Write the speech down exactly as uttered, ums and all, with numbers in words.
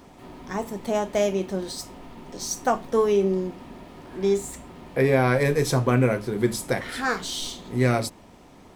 I have to tell David to stop doing this. Yeah, it's a banner actually with stacks. Harsh. Yes.